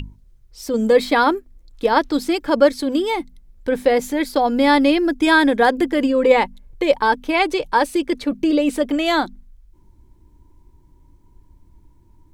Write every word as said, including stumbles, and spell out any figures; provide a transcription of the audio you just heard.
सुंदरश्याम, क्या तुसें खबर सुनी ऐ? प्रोफैसर सौम्या ने मतेहान रद्द करी ओड़ेआ ऐ ते आखेआ ऐ जे अस इक छुट्टी लेई सकने आं!